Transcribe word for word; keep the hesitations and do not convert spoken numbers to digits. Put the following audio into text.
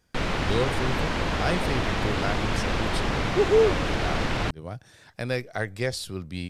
Your favorite, my favorite po lagi sa YouTube. Woohoo! Diba? And uh, our guests will be